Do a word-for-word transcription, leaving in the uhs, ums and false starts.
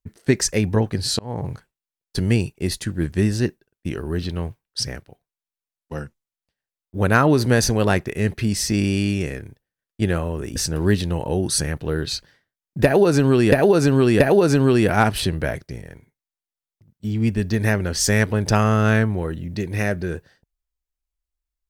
fix a broken song, to me, is to revisit the original sample. Word. When I was messing with like the M P C and, you know, these original old samplers, that wasn't really, that wasn't really, that wasn't really an option back then. You either didn't have enough sampling time or you didn't have the,